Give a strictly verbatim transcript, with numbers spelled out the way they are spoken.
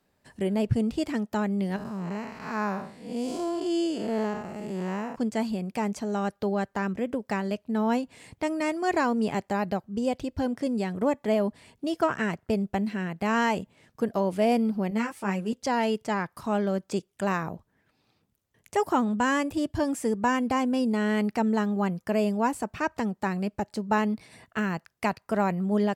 หรือในพื้นที่ทางตอนเหนือคุณจะเห็นการชะลอตัวตามฤดูกาลเล็กน้อยดังนั้นเมื่อเรามีอัตราดอกเบี้ยที่เพิ่มขึ้นอย่างรวดเร็วนี่ก็อาจเป็นปัญหาได้คุณโอเวนหัวหน้าฝ่ายวิจัยจาก CoreLogic กล่าวเจ้าของบ้านที่เพิ่งซื้อบ้านได้ไม่นานกำลังหวั่นเกรงว่าสภาพต่างๆในปัจจุบันอาจกัดกร่อนมูล